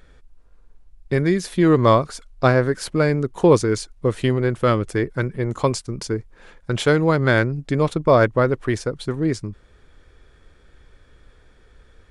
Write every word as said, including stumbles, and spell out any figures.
In these few remarks, I have explained the causes of human infirmity and inconstancy, and shown why men do not abide by the precepts of reason.